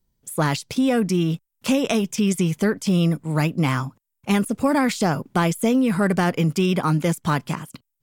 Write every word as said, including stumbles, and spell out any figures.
slash P O D K A T Z thirteen right now and support our show by saying you heard about Indeed on this podcast.